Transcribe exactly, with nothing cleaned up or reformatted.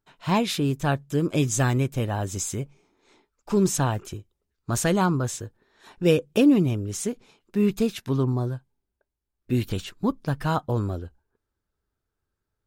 Her şeyi tarttığım eczane terazisi, kum saati, masa lambası ve en önemlisi büyüteç bulunmalı. Büyüteç mutlaka olmalı.